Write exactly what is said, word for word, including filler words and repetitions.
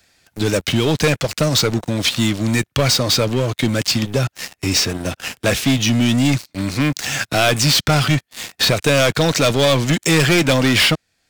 de la plus haute importance à vous confier. Vous n'êtes pas sans savoir que Mathilda, et celle-là, la fille du meunier, mm-hmm, a disparu. Certains racontent l'avoir vue errer dans les champs